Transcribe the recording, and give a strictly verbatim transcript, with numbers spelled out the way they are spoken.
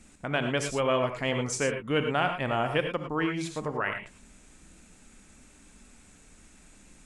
And then Miss Willella came and said good night, and I hit the breeze for the rain.